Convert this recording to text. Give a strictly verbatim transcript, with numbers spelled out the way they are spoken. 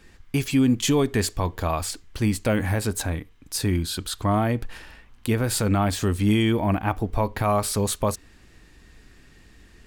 If you enjoyed this podcast, please don't hesitate to subscribe, give us a nice review on Apple Podcasts or Spotify.